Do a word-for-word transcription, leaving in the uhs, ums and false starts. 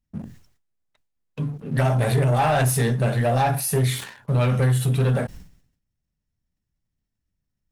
da- das galáxias, das galáxias, quando olho para a estrutura da